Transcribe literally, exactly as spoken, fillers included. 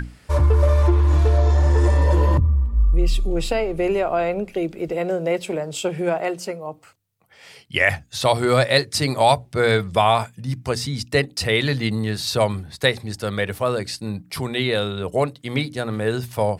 Hvis U S A vælger at angribe et andet NATO-land, så hører alting op. Ja, så hører alting op, øh, var lige præcis den talelinje, som statsminister Mette Frederiksen turnerede rundt i medierne med for